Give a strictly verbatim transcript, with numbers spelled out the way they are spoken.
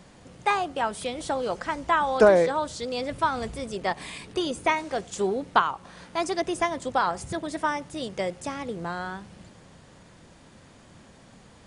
代表选手有看到哦，这时候十年是放了自己的第三个主宝，但这个第三个主宝似乎是放在自己的家里吗？